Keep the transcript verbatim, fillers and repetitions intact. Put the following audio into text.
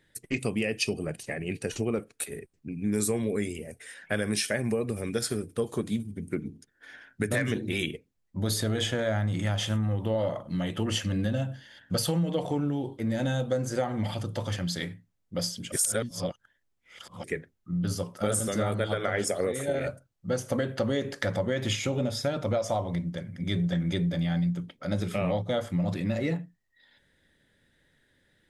ايه طبيعة شغلك؟ يعني انت شغلك نظامه ايه يعني؟ انا مش فاهم برضه هندسة الطاقة دي ب- ب- بتعمل بمشي. ايه؟ بص يا باشا، يعني ايه عشان الموضوع ما يطولش مننا. بس هو الموضوع كله ان انا بنزل اعمل محطة طاقة شمسية، بس مش اكتر السبب من كده. بالظبط انا بس بنزل انا اعمل ده اللي محطة انا طاقة عايز اعرفه يعني. شمسية. بس طبيعة طبيعة كطبيعة الشغل نفسها طبيعة صعبة جدا جدا جدا. يعني انت بتبقى نازل في اه. مواقع في مناطق نائية.